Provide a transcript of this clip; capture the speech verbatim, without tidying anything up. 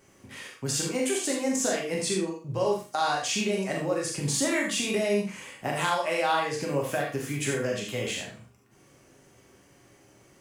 with some interesting insight into both uh, cheating and what is considered cheating and how A I is going to affect the future of education.